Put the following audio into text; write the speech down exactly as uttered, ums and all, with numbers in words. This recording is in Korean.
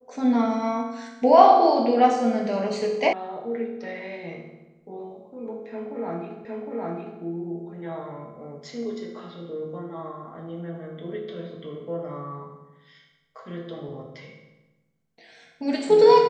그렇구나. 뭐 하고 놀았었는데 어렸을 때? 아 어릴 때 어 그냥 뭐 별건 아니 별건 아니고 그냥 어 친구 집 가서 놀거나 아니면은 놀이터에서 놀거나 그랬던 것 같아. 우리 초등학교 너는?